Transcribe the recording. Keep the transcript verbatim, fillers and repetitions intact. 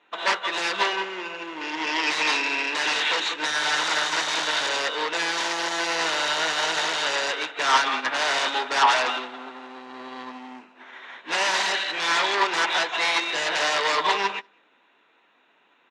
حسيسها وهم